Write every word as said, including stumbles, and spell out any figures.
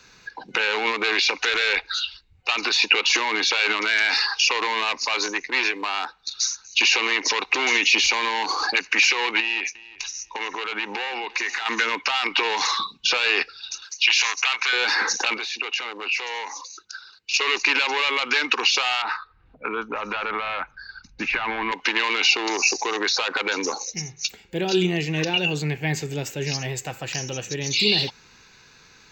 Beh, uno deve sapere tante situazioni, sai, non è solo una fase di crisi, ma ci sono infortuni, ci sono episodi come quella di Bovo che cambiano tanto, sai, ci sono tante, tante situazioni, perciò solo chi lavora là dentro sa a dare la, diciamo, un'opinione su, su quello che sta accadendo. Mm. Però in linea generale cosa ne pensa della stagione che sta facendo la Fiorentina?